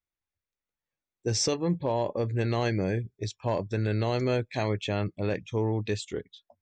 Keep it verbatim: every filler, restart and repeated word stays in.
The southern part of Nanaimo is part of the Nanaimo-Cowichan electoral district.